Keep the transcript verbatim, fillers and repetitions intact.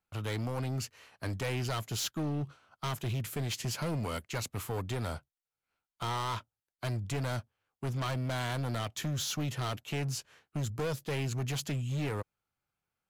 Saturday mornings and days after school, after he'd finished his homework just before dinner. Ah, and dinner with my man and our two sweetheart kids whose birthdays were just a year